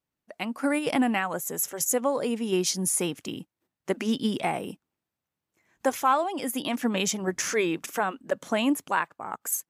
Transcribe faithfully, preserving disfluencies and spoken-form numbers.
Enquiry and Analysis for Civil Aviation Safety, the B E A. The following is the information retrieved from the Planes Black Box,